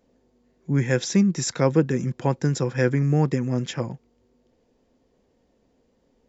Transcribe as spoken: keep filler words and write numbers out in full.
we have since discovered the importance of having more than one child